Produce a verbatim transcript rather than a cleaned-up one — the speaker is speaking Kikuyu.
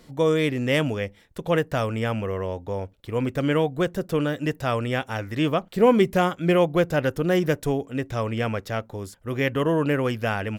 mĩrongo ĩrĩ na ĩmwe tukore tauni ya Mlolongo, kilomita mĩrongo ĩtatũ ni tauni ya Athi River, kilomita mĩrongo ĩtandatũ na ithatũ ni tauni ya Machakos. Rugendo ruru ni rwa ithaa rimwe.